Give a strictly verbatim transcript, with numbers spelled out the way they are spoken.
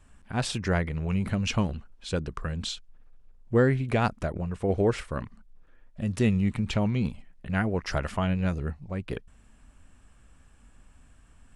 "Ask the dragon when he comes home," said the prince, "where he got that wonderful horse from, and then you can tell me, and I will try to find another like it."